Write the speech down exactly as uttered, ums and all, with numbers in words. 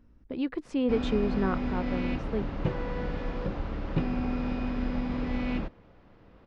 but you could see that she was not properly asleep.